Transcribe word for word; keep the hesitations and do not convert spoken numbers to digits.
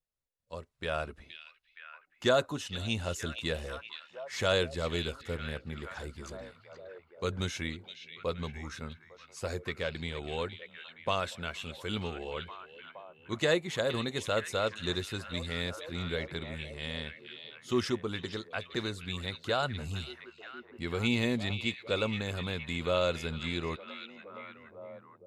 اور پیار بھی کیا کچھ نہیں حاصل کیا ہے شاعر جاوید اختر نے اپنی لکھائی کے ذریعے۔ پدم شری، پدم بھوشن، ساہتیہ اکیڈمی ایوارڈ، پانچ نیشنل فلم ایوارڈ۔ وہ کیا ہے کہ شاعر ہونے کے ساتھ ساتھ لیریسسٹ بھی ہیں، اسکرین رائٹر بھی ہیں، سوشو پولیٹیکل ایکٹیوسٹ بھی ہیں، کیا نہیں ہے۔ یہ وہی ہیں جن کی قلم نے ہمیں دیوار، زنجیر اور